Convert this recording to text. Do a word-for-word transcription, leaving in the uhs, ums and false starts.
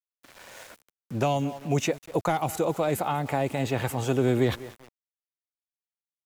dan moet je elkaar af en toe ook wel even aankijken en zeggen van zullen we weer